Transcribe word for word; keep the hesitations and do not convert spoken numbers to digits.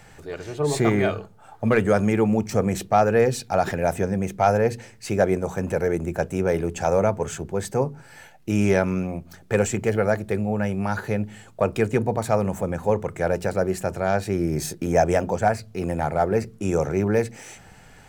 Eso lo hemos sí. cambiado. Hombre, yo admiro mucho a mis padres, a la generación de mis padres, sigue habiendo gente reivindicativa y luchadora, por supuesto, y, um, pero sí que es verdad que tengo una imagen, cualquier tiempo pasado no fue mejor, porque ahora echas la vista atrás y, y habían cosas inenarrables y horribles.